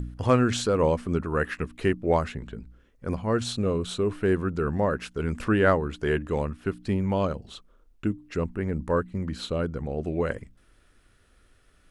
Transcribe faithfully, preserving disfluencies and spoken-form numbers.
The hunters set off in the direction of Cape Washington, and the hard snow so favored their march that in three hours they had gone fifteen miles, Duke jumping and barking beside them all the way.